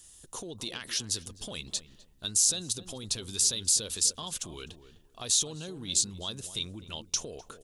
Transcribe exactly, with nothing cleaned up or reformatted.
record the actions of the point, and send the point over the same surface afterward, I saw no reason why the thing would not talk.